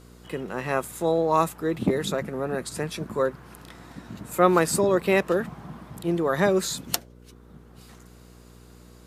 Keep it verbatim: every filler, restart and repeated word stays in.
Can I have full off-grid here, so I can run an extension cord from my solar camper into our house.